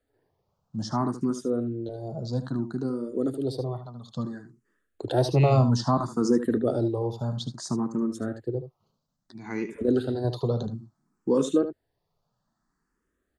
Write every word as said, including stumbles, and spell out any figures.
مش هعرف مثلا اذاكر وكده. وانا في اولى ثانوي احنا بنختار يعني. كنت حاسس ان انا مش هعرف اذاكر بقى، اللي هو فاهم، ست سبع تمن ساعات كده. دي حقيقة. فده اللي خلاني ادخل ادبي. واصلا